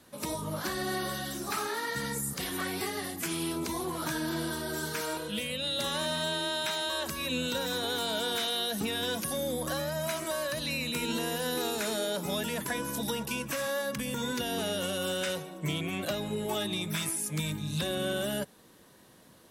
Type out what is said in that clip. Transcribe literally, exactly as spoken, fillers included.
قرآن واسع حياتي قرآن لله الله يهفو آمالي لله ولحفظ كتاب الله من أول بسم الله.